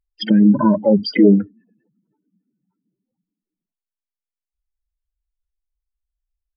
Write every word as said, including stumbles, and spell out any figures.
stream are obscure.